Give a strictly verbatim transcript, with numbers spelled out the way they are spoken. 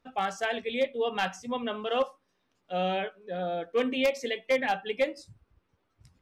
पांच साल के लिए to a maximum number of twenty eight selected applicants